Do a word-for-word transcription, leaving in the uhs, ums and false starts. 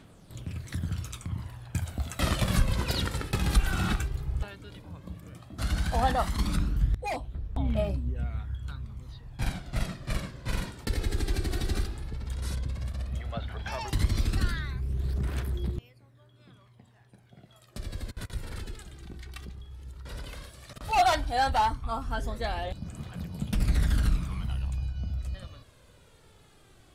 我看到，哇，哎呀，上了不起。我靠，没办法，哦，他冲下来了。